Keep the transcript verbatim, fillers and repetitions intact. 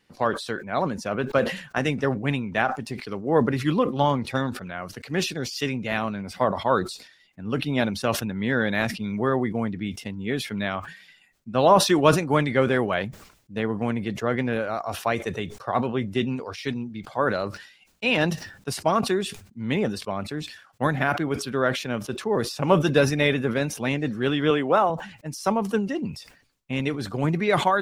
apart certain elements of it, but I think they're winning that particular war. But if you look long term from now, if the commissioner is sitting down in his heart of hearts and looking at himself in the mirror and asking, where are we going to be ten years from now? The lawsuit wasn't going to go their way. They were going to get drug into a fight that they probably didn't or shouldn't be part of. And the sponsors, many of the sponsors, weren't happy with the direction of the tour. Some of the designated events landed really, really well, and some of them didn't. And it was going to be a hard